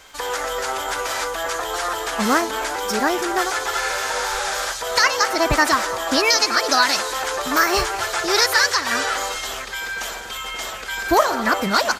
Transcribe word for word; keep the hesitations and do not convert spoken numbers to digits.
お前地雷踏んだな。誰がスレペタじゃ。みんなで何が悪い。お前許さんからな。フォローになってないわ。